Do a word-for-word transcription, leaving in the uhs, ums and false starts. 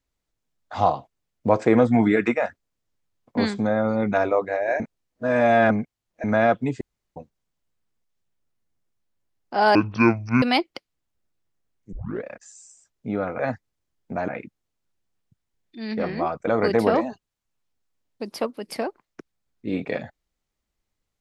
हाँ, बहुत famous movie है, ठीक है। हम्म। उसमें डायलॉग है, मैं मैं अपनी फी- हूँ। जब भी में यस, यू आर डायलॉग। क्या हम्म। बात है, मतलब रटे पूछो, पड़े हैं। पूछो, पूछो। ठीक है।